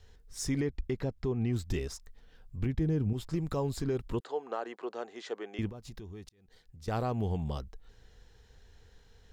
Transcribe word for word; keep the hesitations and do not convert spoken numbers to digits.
সিলেট একাত্তর news desk, ব্রিটেনের মুসলিম কাউন্সিলের প্রথম নারী প্রধান হিসেবে নির্বাচিত হয়েছেন জারা মোহাম্মদ।